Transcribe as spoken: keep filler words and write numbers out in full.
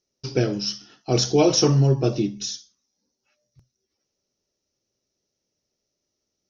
peus, els quals són molt petits.